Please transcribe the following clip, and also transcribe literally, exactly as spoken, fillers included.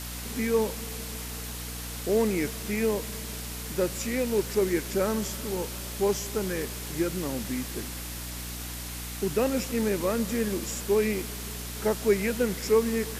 bio, on je htio da cijelo čovječanstvo postane jedna obitelj. U današnjem evanđelju stoji kako je jedan čovjek